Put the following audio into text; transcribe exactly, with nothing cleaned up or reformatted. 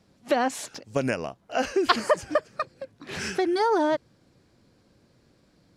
Best. Vanilla. Vanilla.